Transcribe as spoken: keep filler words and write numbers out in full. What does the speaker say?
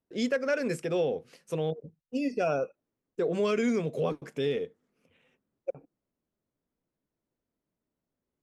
言いたくなるんですけど、その、不審者って思われるのも怖くて、